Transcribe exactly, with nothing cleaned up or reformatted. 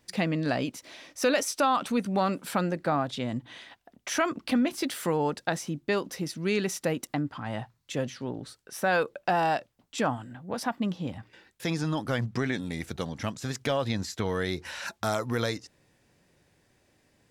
came in late. So let's start with one from The Guardian. Trump committed fraud as he built his real estate empire, Judge rules. So, uh, John, what's happening here? Things are not going brilliantly for Donald Trump. So this Guardian story uh, relates